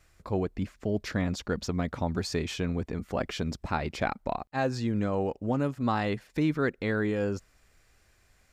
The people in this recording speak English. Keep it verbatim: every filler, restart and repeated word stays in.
with the full transcripts of my conversation with Inflection's Pi chatbot. As you know, one of my favorite areas